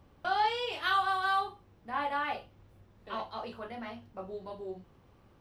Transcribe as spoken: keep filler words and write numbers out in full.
เอ้ยเอาเอาเอาได้ได้เอาเอาอีกคนได้ไหมบาบูมบาบูม